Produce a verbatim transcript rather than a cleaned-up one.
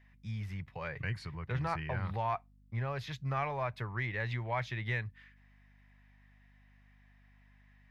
easy play. Makes it look There's easy, not yeah. a lot, you know, it's just not a lot to read. As you watch it again,